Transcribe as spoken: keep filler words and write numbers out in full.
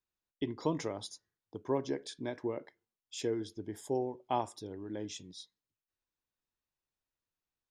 In contrast, the project network shows the before-after relations.